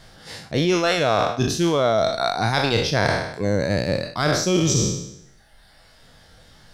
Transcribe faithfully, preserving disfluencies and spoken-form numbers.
A year later, the two are having a chat. Uh, I'm so